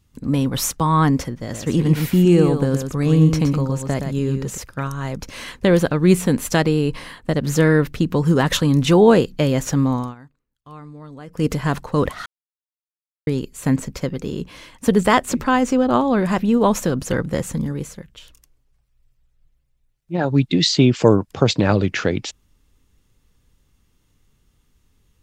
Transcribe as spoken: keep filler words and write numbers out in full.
may respond to this yes, or even, even feel, feel those, those brain tingles, tingles that, that you described. There was a recent study that observed people who actually enjoy A S M R are more likely to have, quote, high sensitivity. So does that surprise you at all, or have you also observed this in your research? Yeah, we do see for personality traits